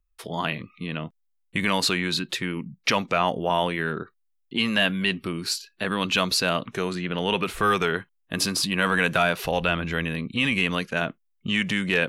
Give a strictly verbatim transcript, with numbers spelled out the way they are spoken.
flying, you know. You can also use it to jump out while you're in that mid boost. Everyone jumps out, goes even a little bit further, and since you're never going to die of fall damage or anything in a game like that, you do get